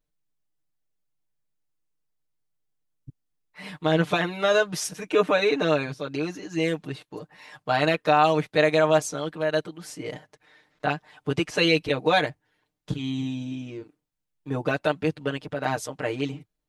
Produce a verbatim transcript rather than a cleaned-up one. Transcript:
Mas não faz nada absurdo que eu falei, não. Eu só dei os exemplos, pô. Vai na calma, espera a gravação que vai dar tudo certo, tá? Vou ter que sair aqui agora, que meu gato tá me perturbando aqui pra dar ração pra ele.